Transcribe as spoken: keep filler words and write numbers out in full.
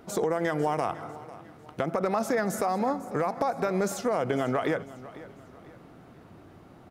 seorang yang wara. Dan pada masa yang sama, rapat dan mesra dengan rakyat.